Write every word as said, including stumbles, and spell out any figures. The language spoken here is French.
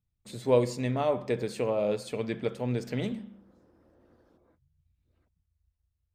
Que ce soit au cinéma ou peut-être sur, euh, sur des plateformes de streaming?